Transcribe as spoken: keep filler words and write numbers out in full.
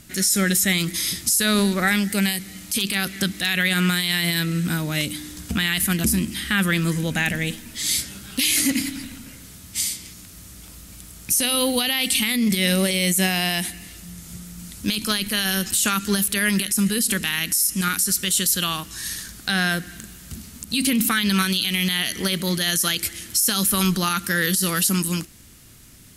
this sort of thing. So I'm going to take out the battery on my, um, oh wait, my iPhone doesn't have a removable battery. So what I can do is uh, make like a shoplifter and get some booster bags. Not suspicious at all. Uh, you can find them on the internet labeled as like cell phone blockers, or some of them